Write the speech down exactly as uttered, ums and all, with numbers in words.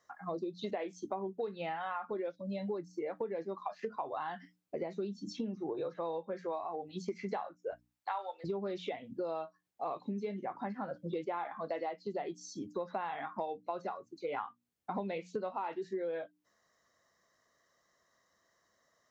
然后就聚在一起，包括过年啊，或者逢年过节，或者就考试考完，大家说一起庆祝，有时候会说啊，我们一起吃饺子，然后我们就会选一个呃空间比较宽敞的同学家，然后大家聚在一起做饭，然后包饺子这样。然后每次的话就是